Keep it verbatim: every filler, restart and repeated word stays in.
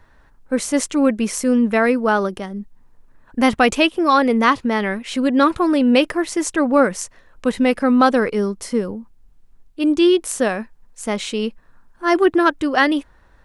her sister would be soon very well again. That by taking on in that manner she would not only make her sister worse, but make her mother ill too. "Indeed, sir," says she, "I would not do anything